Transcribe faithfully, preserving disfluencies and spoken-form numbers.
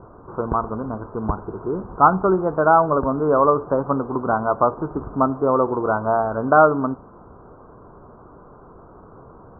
Five mark வந்து negative mark இருக்குது. கான்சோலிகேட்டடாக உங்களுக்கு வந்து எவ்வளோ ஸ்டைஃபண்ட் கொடுக்குறாங்க, ஃபஸ்ட்டு சிக்ஸ் மந்த் எவ்வளோ கொடுக்குறாங்க, ரெண்டாவது மந்த்